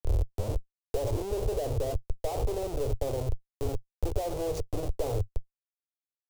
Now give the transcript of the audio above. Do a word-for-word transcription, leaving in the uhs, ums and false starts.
was invented at the Parthenon restaurant in Chicago's Midtown.